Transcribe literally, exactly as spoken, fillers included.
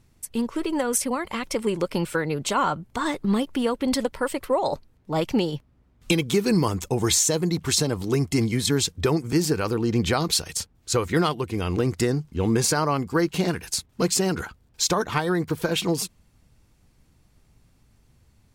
including those who aren't actively looking for a new job, but might be open to the perfect role, like me. In a given month, over seventy percent of LinkedIn users don't visit other leading job sites. So if you're not looking on LinkedIn, you'll miss out on great candidates like Sandra. Start hiring professionals